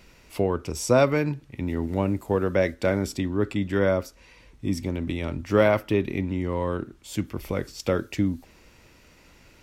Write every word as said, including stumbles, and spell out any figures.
four to seven in your one quarterback dynasty rookie drafts. He's going to be undrafted in your Superflex Start two.